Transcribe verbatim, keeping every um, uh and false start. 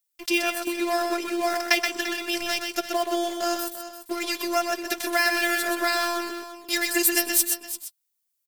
idea of who you are, what you are, I literally mean like the bubble of where you are, what the parameters around your existence.